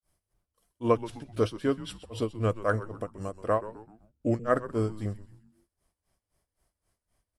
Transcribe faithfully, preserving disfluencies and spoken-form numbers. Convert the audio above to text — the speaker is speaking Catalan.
L'explotació disposa d'una tanca perimetral, un arc de desinfecció.